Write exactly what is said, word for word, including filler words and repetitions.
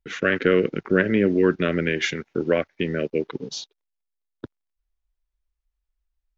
DeFranco a Grammy Award nomination for Rock Female Vocalist.